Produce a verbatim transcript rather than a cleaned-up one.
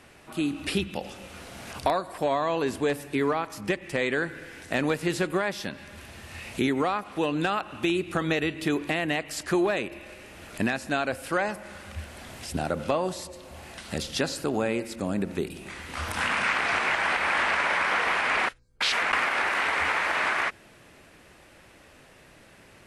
people. Our quarrel is with Iraq's dictator and with his aggression. Iraq will not be permitted to annex Kuwait. And that's not a threat. It's not a boast. That's just the way it's going to be.